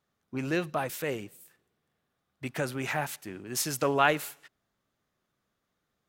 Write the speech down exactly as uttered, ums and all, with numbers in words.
We live by faith because we have to. This is the life